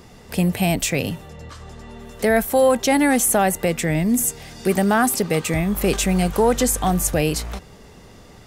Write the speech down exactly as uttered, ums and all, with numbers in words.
walk-in pantry. There are four generous-sized bedrooms with a master bedroom featuring a gorgeous ensuite